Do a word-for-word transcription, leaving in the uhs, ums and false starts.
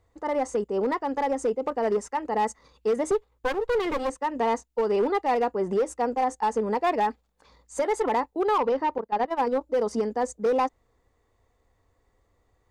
cántara de aceite, una cántara de aceite por cada diez cántaras, es decir, por un tonel de diez cántaras o de una carga, pues diez cántaras hacen una carga. Se reservará una oveja por cada rebaño de doscientas de las